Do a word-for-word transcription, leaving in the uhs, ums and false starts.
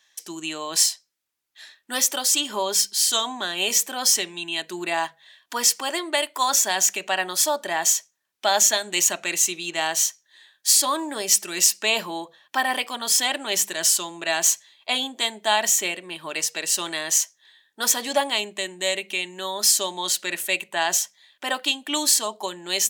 estudios. Nuestros hijos son maestros en miniatura, pues pueden ver cosas que para nosotras pasan desapercibidas. Son nuestro espejo para reconocer nuestras sombras e intentar ser mejores personas. Nos ayudan a entender que no somos perfectas, pero que incluso con nuestra